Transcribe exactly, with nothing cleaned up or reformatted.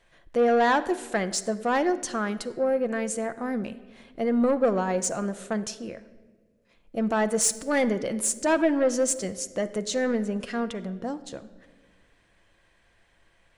They allowed the French the vital time to organize their army and immobilize on the frontier. And by the splendid and stubborn resistance that the Germans encountered in Belgium,